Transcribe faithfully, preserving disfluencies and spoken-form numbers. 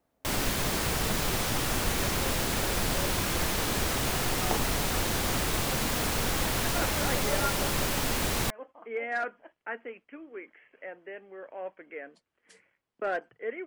Yeah, I think two weeks, and then we're off again. But anyway,